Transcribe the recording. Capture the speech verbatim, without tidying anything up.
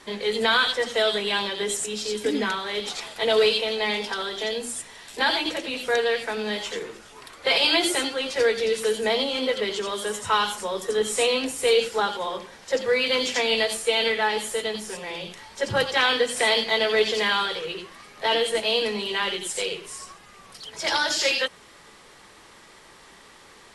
is not to fill the young of this species with knowledge and awaken their intelligence, nothing could be further from the truth. The aim is simply to reduce as many individuals as possible to the same safe level, to breed and train a standardized citizenry, to put down dissent and originality. That is the aim in the United States. To illustrate the